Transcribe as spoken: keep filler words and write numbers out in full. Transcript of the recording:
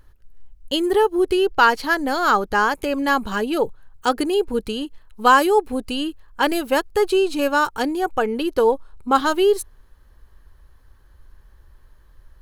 ઇંદ્રભૂતિ પાછા ન આવતાં તેમના ભાઈઓ અગ્નિભૂતિ, વાયુભૂતિ અને વ્યક્તજી જેવા અન્ય પંડિતો મહાવીર